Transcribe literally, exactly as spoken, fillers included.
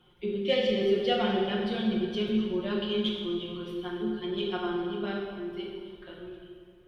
Ibitekerezo by'abantu nabyo ntibijya bihura kenshi ku ngingo zitandukanye, abantu ntibakunze kuvuga rumwe.